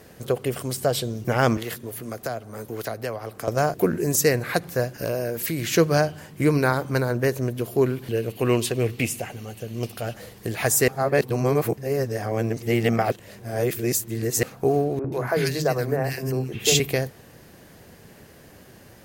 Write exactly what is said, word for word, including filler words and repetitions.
توقيف خمسة عشر عام اللي يخدموا في المطار وتعداوا على القضاء. كل إنسان حتى فيه شبهة يمنع منعا باتا من الدخول، نقولوا نسميه البيست احنا معناتها المنطقة الحساسة. عباد هم مفهوم هذا عوان يلمع يفرس دي. وحاجة جدا إنه الشركات